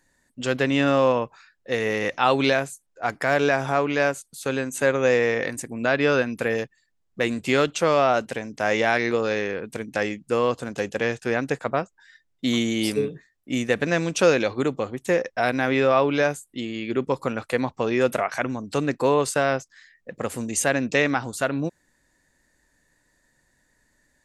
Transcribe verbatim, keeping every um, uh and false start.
Yo he tenido eh, aulas, acá las aulas suelen ser de, en secundario de entre veintiocho a treinta y algo, de treinta y dos, treinta y tres estudiantes capaz, y, Sí, y depende mucho de los grupos, ¿viste? Han habido aulas y grupos con los que hemos podido trabajar un montón de cosas, eh, profundizar en temas, usar